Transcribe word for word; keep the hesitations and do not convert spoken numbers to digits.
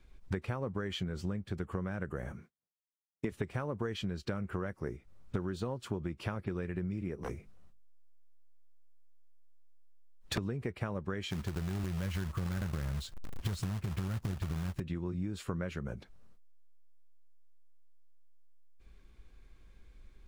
The calibration is linked to the chromatogram. If the calibration is done correctly, the results will be calculated immediately. To link a calibration to the newly measured chromatograms, just link it directly to the method you will use for measurement.